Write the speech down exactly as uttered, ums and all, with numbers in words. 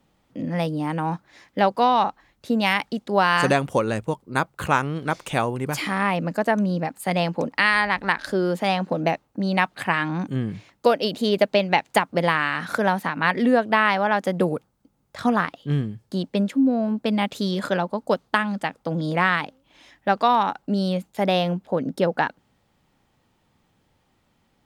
อะไรเงี้ยเนาะแล้วก็ทีเนี้ยอีตัวแสดงผลอะไรพวกนับครั้งนับแคลนี่ป่ะใช่มันก็จะมีแบบแสดงผลอ่าหลักๆคือแสดงผลแบบมีนับครั้งกดอีกทีจะเป็นแบบจับเวลาคือเราสามารถเลือกได้ว่าเราจะดูดเท่าไหร่กี่เป็นชั่วโมงเป็นนาทีคือเราก็กดตั้งจากตรงนี้ได้แล้วก็มีแสดงผลเกี่ยวกับ